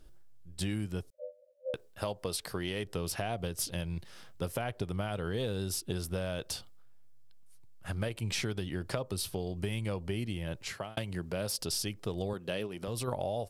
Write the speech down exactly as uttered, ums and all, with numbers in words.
do the th- that help us create those habits. And the fact of the matter is, is that making sure that your cup is full, being obedient, trying your best to seek the Lord daily, those are all